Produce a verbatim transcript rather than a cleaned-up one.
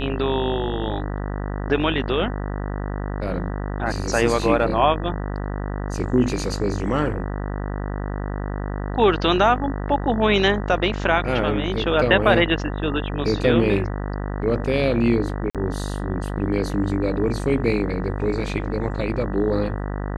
do Demolidor. Cara, ah, que saiu assistir, agora cara. Nova. Você curte essas coisas de Marvel? Curto, andava um pouco ruim, né? Tá bem fraco Ah, ultimamente. Eu até então, parei é. de assistir os últimos Eu também. filmes. Eu até ali os, os, os primeiros filmes Vingadores foi bem, velho. Depois achei que deu uma caída boa, né?